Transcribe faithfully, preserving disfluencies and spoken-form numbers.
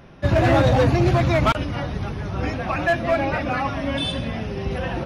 పండేసుకొని